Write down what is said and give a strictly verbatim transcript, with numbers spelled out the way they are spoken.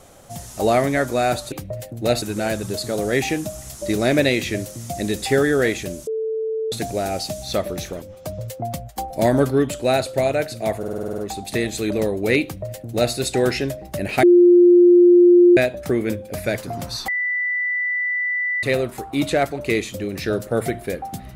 allowing our glass to less to deny the discoloration, delamination, and deterioration the glass suffers from. Armor Group's glass products offer substantially lower weight, less distortion, and higher proven effectiveness. Tailored for each application to ensure a perfect fit.